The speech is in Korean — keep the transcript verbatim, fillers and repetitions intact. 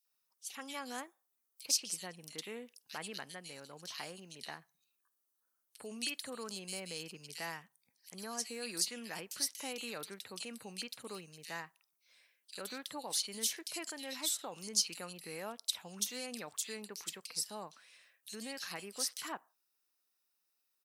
상냥한 택시기사님들을 많이 만났네요. 너무 다행입니다. 봄비토로님의 메일입니다. 안녕하세요. 요즘 라이프 스타일이 여둘톡인 봄비토로입니다. 여둘톡 없이는 출퇴근을 할 수 없는 지경이 되어 정주행, 역주행도 부족해서 눈을 가리고 스탑!